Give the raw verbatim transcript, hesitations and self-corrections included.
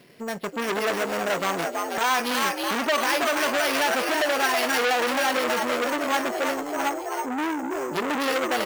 చెప్పి వీరబ్రహ్మేంద్ర స్వామి. కానీ ఇంకో కాగితంలో కూడా ఇలా చెప్పింది కదా ఆయన ఇలా ఉండాలి అని చెప్పి ఎందుకు పాటిస్తలేదు, ఎందుకు లేదు తను